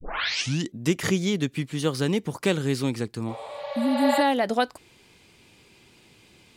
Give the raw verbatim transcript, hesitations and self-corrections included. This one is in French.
Décrié depuis plusieurs années, pour quelles raisons exactement ? Vous buvez à la droite.